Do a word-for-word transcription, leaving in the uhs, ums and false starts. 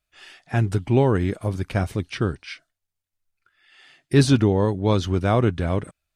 and the glory of the Catholic Church. Isidore was without a doubt